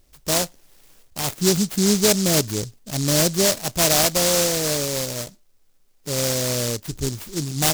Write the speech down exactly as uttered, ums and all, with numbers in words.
Tá? Aqui a gente usa a média. A média, a parada é... é tipo, eles, eles